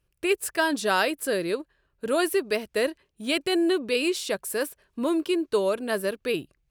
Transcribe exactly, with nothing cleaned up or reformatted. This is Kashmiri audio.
تِژھ کانٛہہ جاے ژٲرِو روزِ بہتر ییٚتٮ۪ن نہٕ بیِٛس شخصَس مُمکِن طور نظر پیٚیہِ۔